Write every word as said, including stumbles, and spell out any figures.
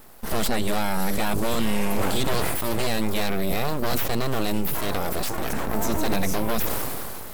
Pues naioa Gabon giro zobean jarri, eh? Goazen enolen zero bestia. Entzutzen ere gongoz.